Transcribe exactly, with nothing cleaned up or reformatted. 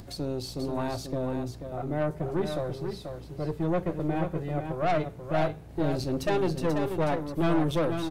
Texas and Alaska and uh, American resources. But if you look at the map of the upper right, that is intended to reflect known reserves.